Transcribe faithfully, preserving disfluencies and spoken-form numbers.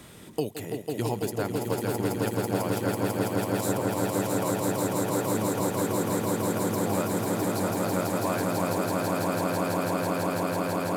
Okej, okay, jag har bestämt mig för att jag kommer inte få bara köpa